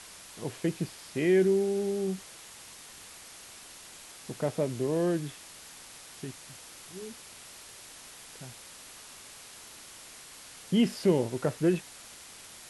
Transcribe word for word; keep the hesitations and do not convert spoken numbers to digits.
O feiticeiro... O caçador de... Feiticeiro... Isso! O caçador de...